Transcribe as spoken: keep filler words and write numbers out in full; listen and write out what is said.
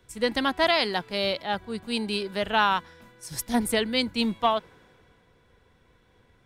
Presidente Mattarella, che, a cui quindi verrà sostanzialmente imposto